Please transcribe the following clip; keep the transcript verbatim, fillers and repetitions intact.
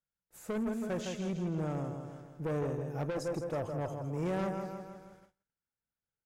fünf verschiedene Wellen, aber es gibt auch noch mehr